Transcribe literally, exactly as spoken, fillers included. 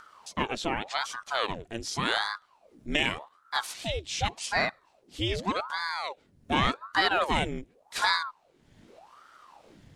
Uh, sorry. And see? Now, if he jumps, he's gonna be better than